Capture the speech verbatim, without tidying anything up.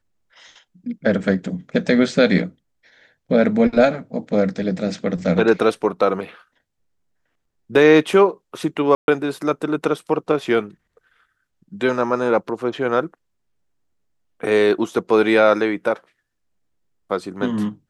Perfecto. ¿Qué te gustaría? ¿Poder volar o poder teletransportarte? Teletransportarme. De hecho, si tú aprendes la teletransportación de una manera profesional, eh, usted podría levitar fácilmente. Mm,